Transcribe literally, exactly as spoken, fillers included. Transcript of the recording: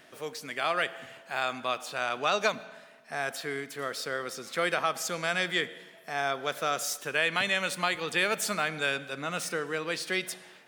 The folks in the gallery, um, but uh, welcome uh, to, to our service. It's a joy to have so many of you uh, with us today. My name is Michael Davidson. I'm the, the Minister of Railway Street